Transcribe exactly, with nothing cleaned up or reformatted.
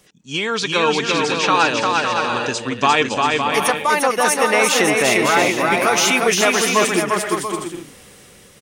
Years ago, Years when she was a child, child with this revival. revival. It's a Final it's a Destination, destination thing, right? Because she was never supposed to...